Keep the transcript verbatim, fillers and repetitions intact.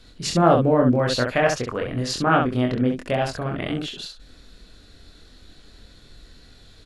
He smiled more and more sarcastically, and his smile began to make the Gascon anxious.